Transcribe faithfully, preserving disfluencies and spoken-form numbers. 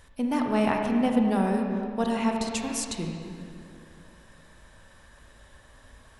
In that way, I can never know what I have to trust to.